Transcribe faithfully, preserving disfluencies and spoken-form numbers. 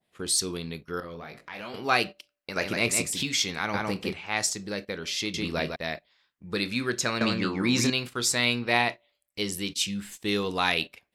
pursuing the girl. Like I don't like and like, like an execution. I don't, I don't think, think it has to be like that or should be like that. But if you were telling me your reasoning for saying that is that you feel like